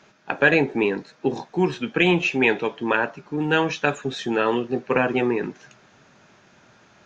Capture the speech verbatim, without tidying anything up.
Aparentemente, o recurso de preenchimento automático não está funcionando temporariamente.